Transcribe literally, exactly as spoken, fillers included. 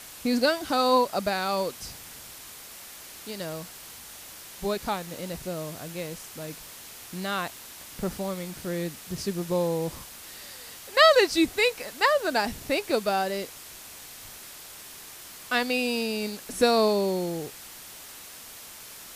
He was gung-ho about, you know, boycotting the N F L, I guess, like not performing for the Super Bowl. Now that you think, now that I think about it, I mean, so